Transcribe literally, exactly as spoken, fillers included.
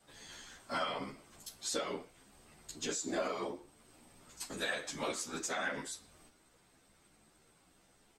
Um, so just know that most of the times